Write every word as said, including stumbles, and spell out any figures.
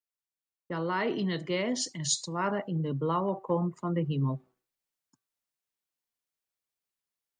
Hja lei yn it gers en stoarde yn de blauwe kom fan de himel.